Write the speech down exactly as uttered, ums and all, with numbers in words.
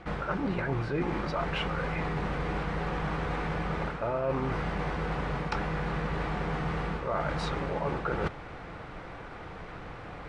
and Yang Zooms, actually. Um, right, so what I'm going to